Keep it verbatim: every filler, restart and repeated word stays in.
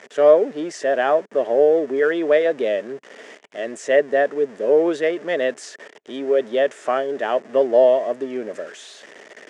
So he set out the whole weary way again, and said that with those eight minutes he would yet find out the law of the universe.